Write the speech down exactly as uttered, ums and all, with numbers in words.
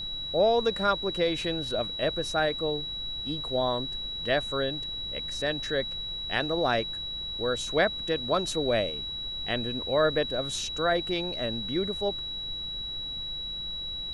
All the complications of epicycle, equant, deferent, eccentric, and the like were swept at once away, and an orbit of striking and beautiful